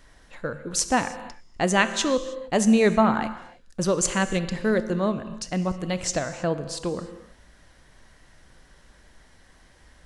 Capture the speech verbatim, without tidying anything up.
her respect, as actual, as nearby, as what was happening to her at the moment, and what the next hour held in store.